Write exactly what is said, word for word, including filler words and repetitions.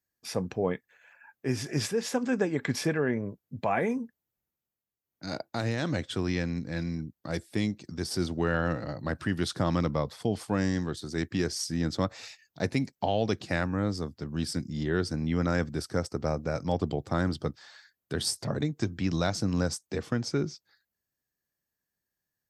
some point. Is is this something that you're considering buying? Uh, I am actually, and and I think this is where uh, my previous comment about full frame versus A P S C and so on. I think all the cameras of the recent years, and you and I have discussed about that multiple times, but there's starting to be less and less differences.